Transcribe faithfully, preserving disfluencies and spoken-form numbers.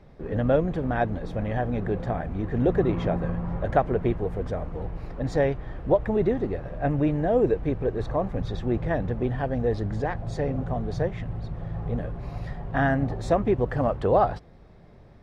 In a moment of madness, when you're having a good time, you can look at each other, a couple of people, for example, and say, what can we do together? And we know that people at this conference this weekend have been having those exact same conversations, you know. And some people come up to us